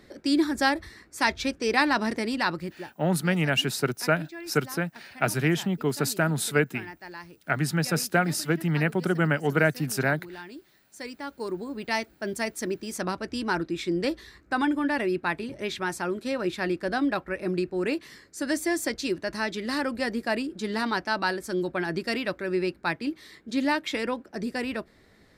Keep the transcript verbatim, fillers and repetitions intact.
तीन हजार सातशे तेरा लाभार्थ्यांनी लाभ घेतला. On zmení naše srdce, srdce a z hriešníkov sa stanú svätí. Aby sme sa stali svätými, nepotrebujeme odvrátiť zrak. सरिता कोरबू, विटायत पंचायत समिती सभापती मारुती शिंदे, तमणगोंडा रवी पाटील, रेश्मा साळुंखे, वैशाली कदम, डॉक्टर एम डी पोरे, सदस्य सचिव तथा जिल्हा आरोग्य अधिकारी, जिल्हा माता बाल संगोपन अधिकारी डॉक्टर विवेक पाटील, जिल्हा क्षयरोग अधिकारी डॉ